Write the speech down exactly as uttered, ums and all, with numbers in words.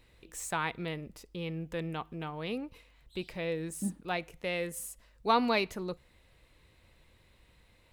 excitement in the not knowing, because like there's one way to look